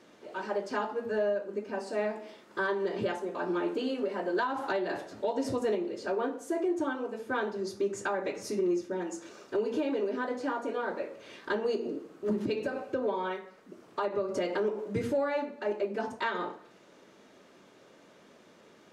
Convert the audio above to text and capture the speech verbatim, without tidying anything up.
I had a chat with the, with the cashier, and he asked me about my I D, we had a laugh, I left. All this was in English. I went second time with a friend who speaks Arabic, Sudanese friends, and we came in, we had a chat in Arabic, and we, we picked up the wine, I bought it, and before I, I, I got out,